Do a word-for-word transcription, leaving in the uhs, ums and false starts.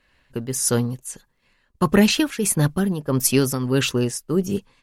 бессонница. Попрощавшись с напарником, Сьюзан вышла из студии